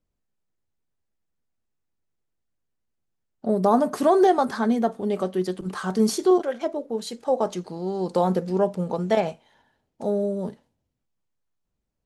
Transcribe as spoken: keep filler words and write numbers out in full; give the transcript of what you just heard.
어, 나는 그런 데만 다니다 보니까 또 이제 좀 다른 시도를 해보고 싶어가지고 너한테 물어본 건데, 어,